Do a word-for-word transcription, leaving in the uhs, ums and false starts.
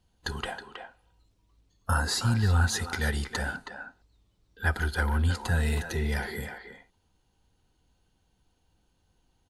Así lo hace Clarita, la protagonista de este viaje.